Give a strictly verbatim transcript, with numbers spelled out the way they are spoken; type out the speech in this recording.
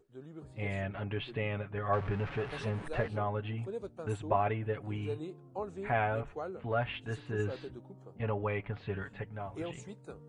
and understand that there are benefits in technology. This body that we have, flesh, this is in a way considered technology.